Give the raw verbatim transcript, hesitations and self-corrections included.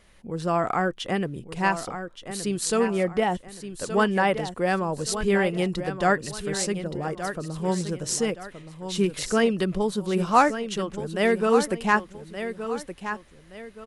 was our arch-enemy, Castle, who seemed so near death that one night as Grandma was peering into the darkness for signal lights from the homes of the sick, she exclaimed impulsively, "Hark, children, there goes the captain, there goes the captain, there goes..."